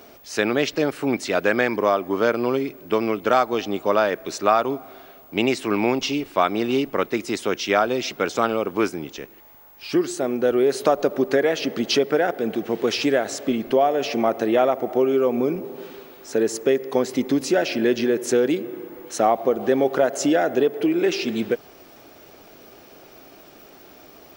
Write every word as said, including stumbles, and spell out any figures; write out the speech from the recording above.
Se numește în funcția de membru al Guvernului domnul Dragoș Nicolae Păslaru, ministrul Muncii, Familiei, Protecției Sociale și Persoanelor Vârstnice. Jur să-mi dăruiesc toată puterea și priceperea pentru propășirea spirituală și materială a poporului român, să respect Constituția și legile țării, să apăr democrația, drepturile și libertatea.